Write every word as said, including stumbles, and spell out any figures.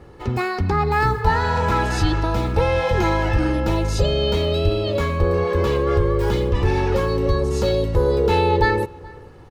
だから私とても嬉しいよ。よろしくね。